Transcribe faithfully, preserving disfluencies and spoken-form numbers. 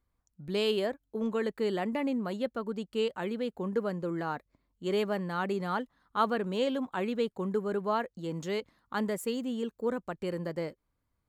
Player உங்களுக்கு லண்டனின் மையப்பகுதிக்கே அழிவைக் கொண்டு வந்துள்ளார், இறைவன் நாடினால் அவர் மேலும் அழிவைக் கொண்டுவருவார் என்று அந்த செய்தியில் கூறப்பட்டிருந்தது.